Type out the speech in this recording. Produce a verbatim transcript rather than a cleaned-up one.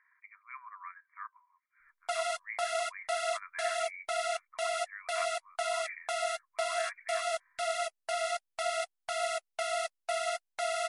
because we don't want to run in circles. There's no reason to waste a ton of energy just going through absolute bullshit. We want to actually have